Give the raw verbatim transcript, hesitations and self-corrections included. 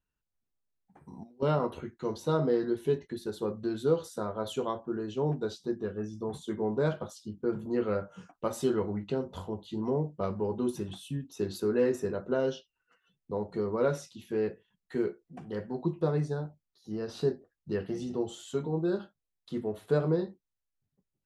Ouais, un truc comme ça, mais le fait que ce soit deux heures, ça rassure un peu les gens d'acheter des résidences secondaires parce qu'ils peuvent venir euh, passer leur week-end tranquillement. Bah, Bordeaux, c'est le sud, c'est le soleil, c'est la plage. Donc euh, voilà ce qui fait qu'il y a beaucoup de Parisiens qui achètent des résidences secondaires qui vont fermer